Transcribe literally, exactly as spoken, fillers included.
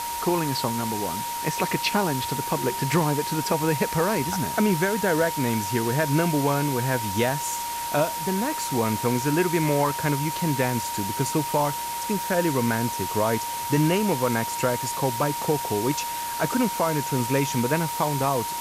calling a song number one. It's like a challenge to the public to drive it to the top of the hit parade, isn't it? I mean, very direct names here. We had number one, we have Yes. Uh, the next one, Tom, is a little bit more kind of you can dance to, because so far it's been fairly romantic, right? The name of our next track is called By Coco, which I couldn't find a translation, but then I found out